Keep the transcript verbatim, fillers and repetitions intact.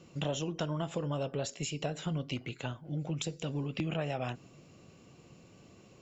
resulta en una forma de plasticitat fenotípica, un concepte evolutiu rellevant.